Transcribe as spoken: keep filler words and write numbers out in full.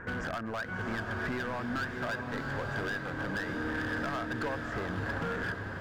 It's unlikely to interfere on no side effects whatsoever for me. Uh, a godsend.